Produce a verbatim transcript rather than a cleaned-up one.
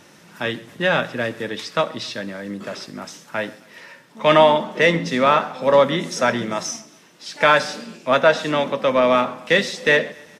はい、では開いている人一緒にお読みいたします。はい。この天地は滅び去ります。しかし私の言葉は決して